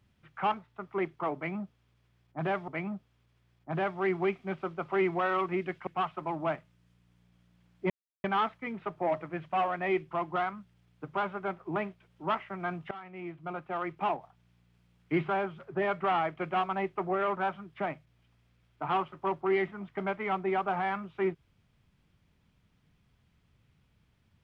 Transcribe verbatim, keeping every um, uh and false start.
constantly probing, and every, and every weakness of the free world he declared a possible way. In, in asking support of his foreign aid program, the president linked Russian and Chinese military power. He says their drive to dominate the world hasn't changed. The House Appropriations Committee, on the other hand, sees